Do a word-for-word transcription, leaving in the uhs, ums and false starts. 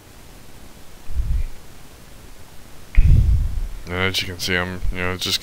And as you can see, I'm, you know, just